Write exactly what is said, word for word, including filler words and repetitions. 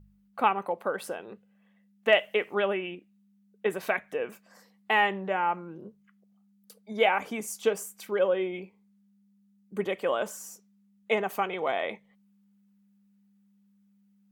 comical person that it really is effective. And, um, yeah, he's just really ridiculous in a funny way.